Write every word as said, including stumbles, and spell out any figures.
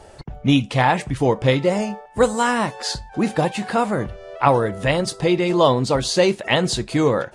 Need cash before payday? Relax! We've got you covered. Our advanced payday loans are safe and secure.